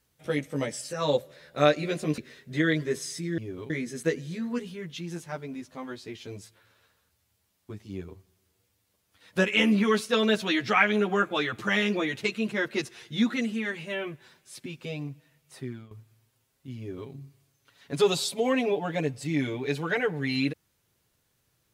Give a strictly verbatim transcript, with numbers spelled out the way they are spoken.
prayed for myself, uh, even some during this series, is that you would hear Jesus having these conversations with you. That in your stillness, while you're driving to work, while you're praying, while you're taking care of kids, you can hear him speaking to you. And so this morning, what we're going to do is we're going to read